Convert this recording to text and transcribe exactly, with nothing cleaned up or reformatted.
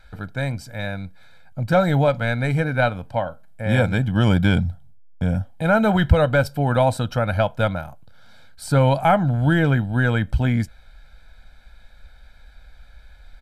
different things. And I'm telling you what, man, they hit it out of the park. And, yeah, they really did. Yeah. And I know we put our best forward also trying to help them out. So I'm really, really pleased.